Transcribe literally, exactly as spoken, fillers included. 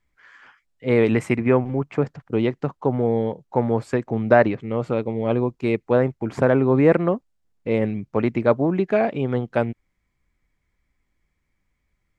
Eh, le sirvió mucho estos proyectos como, como secundarios, ¿no? O sea, como algo que pueda impulsar al gobierno en política pública y me encantó.